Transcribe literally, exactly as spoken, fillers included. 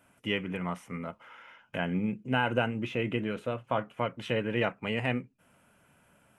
diyebilirim aslında. Yani nereden bir şey geliyorsa farklı farklı şeyleri yapmayı hem